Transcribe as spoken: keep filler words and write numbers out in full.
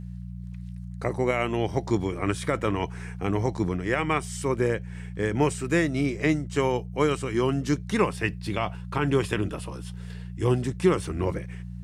加古川の北部、あの四方のあの北部の山裾で、えー、もうすでに延長およそよんじゅっキロ設置が完了してるんだそうです。よんじゅっキロですよ、延べ。